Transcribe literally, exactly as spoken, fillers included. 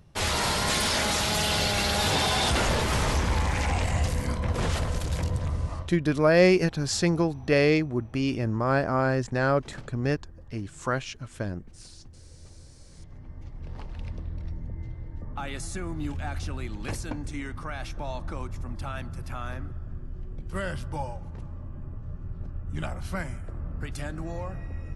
To delay it a single day would be, in my eyes, now to commit a fresh offense. I assume you actually listen to your Crashball coach from time to time? Crashball? You're not a fan? Pretend war?